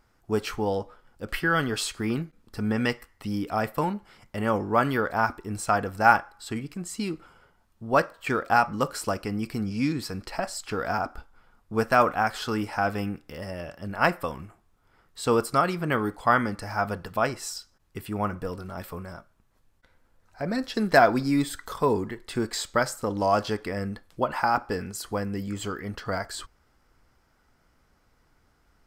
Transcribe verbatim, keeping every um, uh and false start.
which will appear on your screen to mimic the iPhone, and it'll run your app inside of that. So you can see what your app looks like, and you can use and test your app without actually having a, an iPhone. So it's not even a requirement to have a device if you want to build an iPhone app. I mentioned that we use code to express the logic and what happens when the user interacts.